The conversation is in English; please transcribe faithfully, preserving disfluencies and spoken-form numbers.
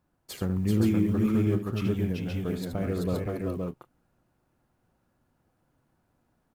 It's from newly recruited G unit member Spider Look.